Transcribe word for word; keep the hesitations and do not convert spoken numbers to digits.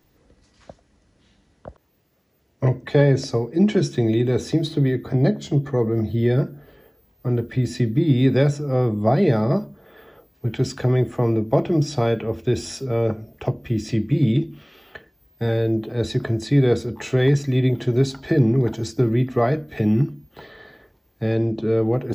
Okay, so interestingly, there seems to be a connection problem here on the P C B. There's a wire which is coming from the bottom side of this uh, top P C B. And as you can see, there's a trace leading to this pin, which is the read-write pin. And uh, what is